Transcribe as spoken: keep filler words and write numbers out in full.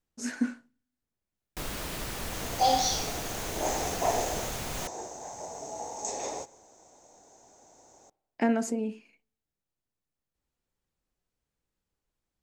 Ah, no, sí.